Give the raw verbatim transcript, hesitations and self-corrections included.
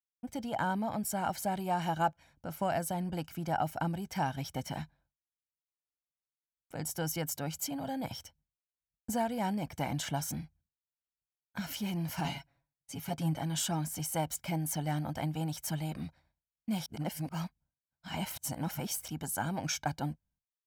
senkte die Arme und sah auf Saria herab, bevor er seinen Blick wieder auf Amrita richtete. »Willst du es jetzt durchziehen oder nicht?« Saria nickte entschlossen. »Auf jeden Fall. Sie verdient eine Chance, sich selbst kennenzulernen und ein wenig zu leben. Nicht in Nifengo. Reift sie noch Besamung statt und